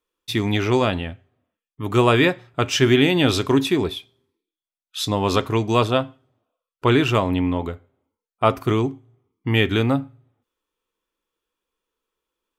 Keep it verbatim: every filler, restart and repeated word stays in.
сил нежелания. В голове от шевеления закрутилось. Снова закрыл глаза. Полежал немного. Открыл. Медленно.